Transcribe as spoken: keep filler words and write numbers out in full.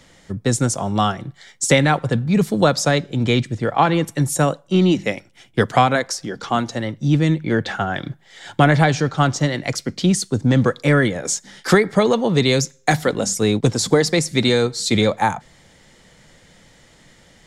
your business online. Stand out with a beautiful website, engage with your audience, and sell anything. Your products, your content, and even your time. Monetize your content and expertise with member areas. Create pro-level videos effortlessly with the Squarespace Video Studio app.